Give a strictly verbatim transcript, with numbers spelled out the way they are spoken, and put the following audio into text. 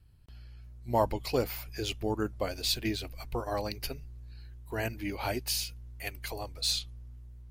Marble Cliff is bordered by the cities of Upper Arlington, Grandview Heights, and Columbus.